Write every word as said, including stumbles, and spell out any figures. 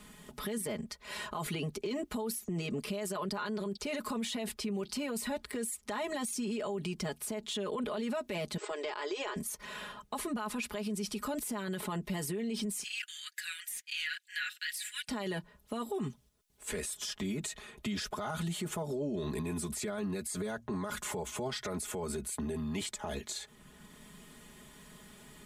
präsent. Auf LinkedIn posten neben Käser unter anderem Telekom-Chef Timotheus Höttges, Daimler-C E O Dieter Zetsche und Oliver Bäte von der Allianz. Offenbar versprechen sich die Konzerne von persönlichen C E O-Accounts eher nach als Vorteile. Warum? Fest steht, die sprachliche Verrohung in den sozialen Netzwerken macht vor Vorstandsvorsitzenden nicht Halt.